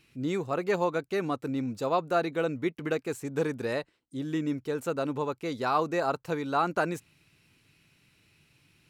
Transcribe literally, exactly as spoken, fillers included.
ನೀವ್ ಹೊರ್ಗೆ ಹೋಗಕ್ಕೆ ಮತ್ ನಿಮ್ ಜವಾಬ್ದಾರಿಗಳನ್ ಬಿಟ್ ಬಿಡಕ್ಕೆ ಸಿದ್ಧರಿದ್ರೆ ಇಲ್ಲಿ ನಿಮ್ ಕೆಲ್ಸದ್ ಅನುಭವಕ್ಕೆ ಯಾವ್ದೇ ಅರ್ಥವಿಲ್ಲ ಅಂತ ಅನ್ನಿಸ್ತಿದೆ.